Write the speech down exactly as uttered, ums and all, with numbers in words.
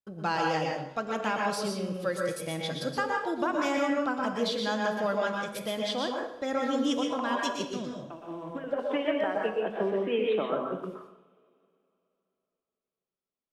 Magbayad pag natapos yung first extension. So tama po ba meron pang additional na four-month extension pero hindi automatic ito? Well, the Australian Banking Association